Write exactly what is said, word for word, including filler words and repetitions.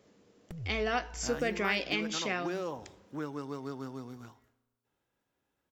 A lot, super uh, dry, right. and no, no, shell. Will, will, will, will, will, will, will, will.